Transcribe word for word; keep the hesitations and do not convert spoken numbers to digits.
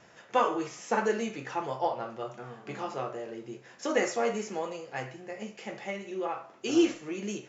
but we suddenly become a odd number because of that lady. So that's why this morning I think that eh can pair you up if really